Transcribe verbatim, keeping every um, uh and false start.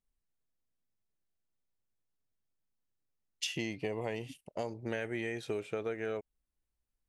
ठीक है भाई। अब मैं भी यही सोच रहा था कि